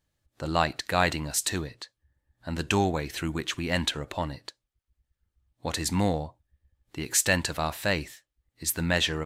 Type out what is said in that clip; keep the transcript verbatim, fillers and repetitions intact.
the light guiding us to it, and the doorway through which we enter upon it. What is more, the extent of our faith is the measure